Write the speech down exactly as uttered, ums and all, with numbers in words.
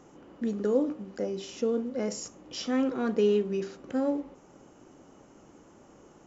window that is shown as shine all day with pearl